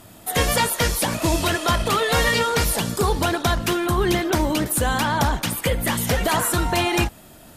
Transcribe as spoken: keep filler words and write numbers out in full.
Scâța, scâța, cu bărbatul Lenuța, cu bărbatul Lenuța. Scâța, scâța, da, sunt peric.